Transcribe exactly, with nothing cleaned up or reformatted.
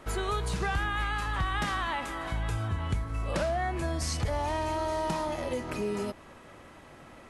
to try when the static clears.